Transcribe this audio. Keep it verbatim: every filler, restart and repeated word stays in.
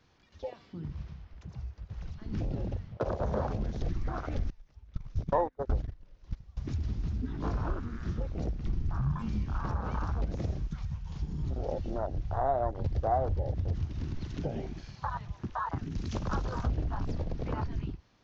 Careful. Oh, okay. Well, man, I almost died there. Thanks.